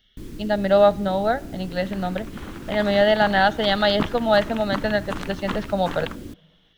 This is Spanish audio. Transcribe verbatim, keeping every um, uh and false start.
In the middle of nowhere, en inglés el nombre, en el medio de la nada se llama, y es como ese momento en el que tú te sientes como perdido.